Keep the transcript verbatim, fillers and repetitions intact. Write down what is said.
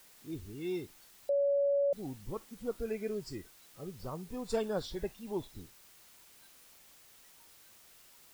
এ হে, উদ্ভট কিছু একটা লেগে রয়েছে, আমি জানতেও চাই না সেটা কি বস্তু।